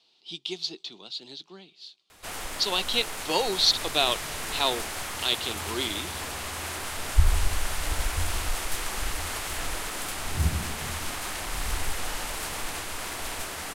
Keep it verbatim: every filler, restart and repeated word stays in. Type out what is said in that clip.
He gives it to us in his grace. So I can't boast about how I can breathe.